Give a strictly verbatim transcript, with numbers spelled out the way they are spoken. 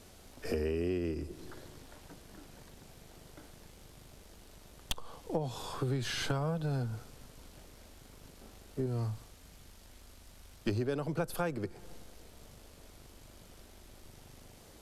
Hey. Och, wie schade. Ja. Ja, hier wäre noch ein Platz frei gewesen.